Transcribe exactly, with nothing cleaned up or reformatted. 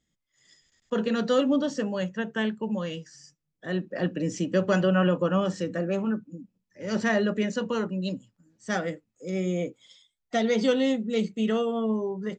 porque no todo el mundo se muestra tal como es al, al principio cuando uno lo conoce. Tal vez uno, o sea, lo pienso por mí misma, ¿sabes? Eh, tal vez yo le, le inspiro, le,